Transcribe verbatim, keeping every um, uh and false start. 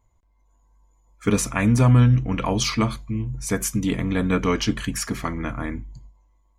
Für das Einsammeln und Ausschlachten setzten die Engländer deutsche Kriegsgefangene ein.